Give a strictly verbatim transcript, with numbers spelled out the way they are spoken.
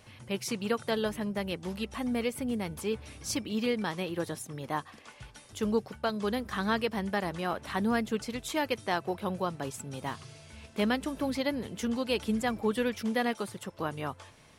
백십일억 달러 상당의 무기 판매를 승인한 지 십일 일 만에 이뤄졌습니다. 중국 국방부는 강하게 반발하며 단호한 조치를 취하겠다고 경고한 바 있습니다. 대만 총통실은 중국의 긴장 고조를 중단할 것을 촉구하며